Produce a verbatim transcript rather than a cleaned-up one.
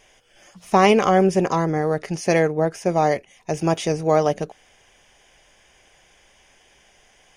Fine arms and armor were considered works of art as much as warlike equipment.